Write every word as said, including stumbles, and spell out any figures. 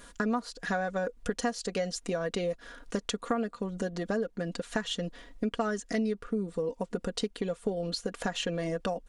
I must, however, protest against the idea that to chronicle the development of fashion implies any approval of the particular forms that fashion may adopt.